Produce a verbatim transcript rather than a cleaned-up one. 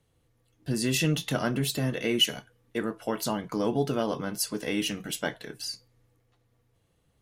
Positioned to understand Asia, it reports on global developments with Asian perspectives.